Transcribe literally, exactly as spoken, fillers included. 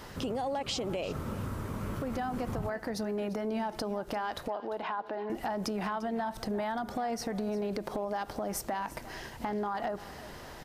Election day. If we don't get the workers we need, then you have to look at what would happen. Uh, do you have enough to man a place, or do you need to pull that place back and not open?